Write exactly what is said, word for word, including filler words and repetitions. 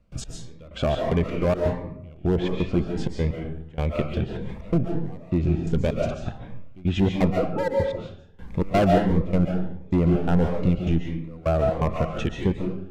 But if you are worshipfully considering John Kitchen, he's the best. Because you have a lot of the amount of teams you go out and offer to.